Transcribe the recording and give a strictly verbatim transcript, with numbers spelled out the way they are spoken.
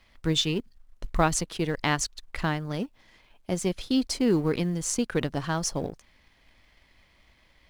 "Brigitte," the prosecutor asked kindly, as if he too were in the secret of the household.